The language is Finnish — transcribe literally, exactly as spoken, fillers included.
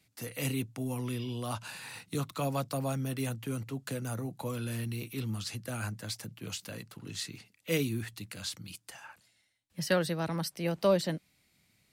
eri puolilla, jotka ovat avainmedian työn tukena rukoilee, niin ilman sitähän tästä työstä ei tulisi, ei yhtikäs mitään. Ja se olisi varmasti jo toisen